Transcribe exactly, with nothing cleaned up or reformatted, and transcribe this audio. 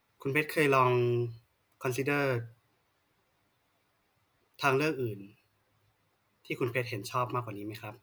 คุณเพชรเคยลอง consider ทางเลือกอื่นที่คุณเพชรเห็นชอบมากกว่านี้ไหมครับ